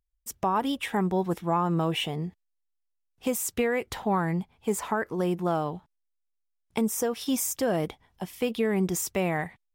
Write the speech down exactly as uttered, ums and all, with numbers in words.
His body trembled with raw emotion. His spirit torn, his heart laid low. And so he stood, a figure in despair.